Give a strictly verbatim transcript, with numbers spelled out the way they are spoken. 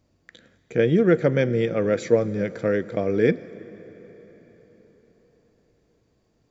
Can you recommend me a restaurant near Karikal Lane